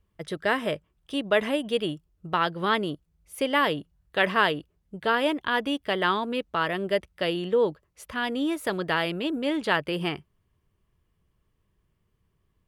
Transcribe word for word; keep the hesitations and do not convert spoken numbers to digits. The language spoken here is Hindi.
चुका है कि बढ़ईगिरी, बागवानी, सिलाई, कढ़ाई, गायन आदि कलाओं में पारंगत कई लोग स्थानीय समुदाय में मिल जाते हैं।